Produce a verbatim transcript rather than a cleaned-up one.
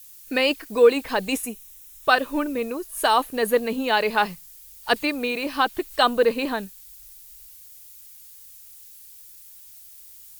ਮੈਂ ਇੱਕ ਗੋਲੀ ਖਾਧੀ ਸੀ ਪਰ ਹੁਣ ਮੈਨੂੰ ਸਾਫ਼ ਨਜ਼ਰ ਨਹੀਂ ਆ ਰਿਹਾ ਹੈ ਅਤੇ ਮੇਰੇ ਹੱਥ ਕੰਬ ਰਹੇ ਹਨ।